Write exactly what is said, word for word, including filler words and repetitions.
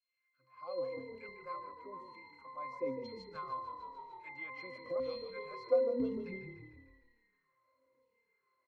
and how he knelt down at your feet for my sake just now, and yet she's proud and has done nothing.